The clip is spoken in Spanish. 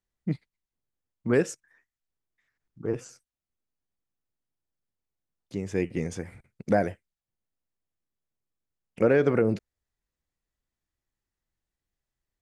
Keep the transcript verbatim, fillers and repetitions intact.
¿Ves? ¿Ves? Quince de quince. Dale. Ahora yo te pregunto.